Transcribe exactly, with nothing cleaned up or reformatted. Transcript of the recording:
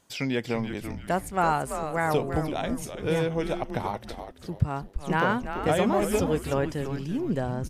Schon die Erklärung gewesen. Das war's. Wow. So, Punkt eins, äh, heute abgehakt. Super. Super. Na, der Sommer ist zurück, Leute. Wir lieben das.